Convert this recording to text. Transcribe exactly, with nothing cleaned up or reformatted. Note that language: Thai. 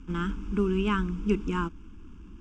นะดูหรือยังหยุดยาว